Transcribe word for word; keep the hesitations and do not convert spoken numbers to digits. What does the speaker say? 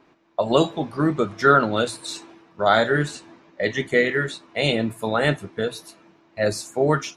A local group of journalists, writers, educators, and philanthropists has forged